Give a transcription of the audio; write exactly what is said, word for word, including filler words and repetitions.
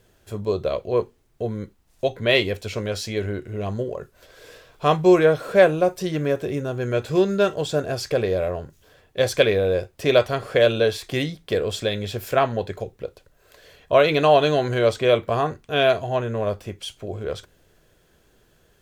för Buddha och, och, och mig eftersom jag ser hur, hur han mår. Han börjar skälla tio meter innan vi möter hunden och sen eskalerar, de, eskalerar det till att han skäller, skriker och slänger sig framåt i kopplet. Jag har ingen aning om hur jag ska hjälpa han. Eh, har ni några tips på hur jag ska...